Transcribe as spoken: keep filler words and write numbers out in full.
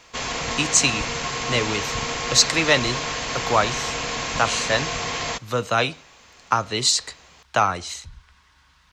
I ti, newydd, ysgrifennu y gwaith, darllen, fyddai, addysg, daeth.